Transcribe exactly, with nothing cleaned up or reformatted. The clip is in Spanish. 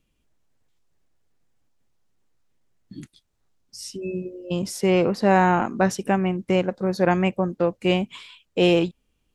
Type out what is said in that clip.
Sí, sé, o sea, básicamente la profesora me contó que eh,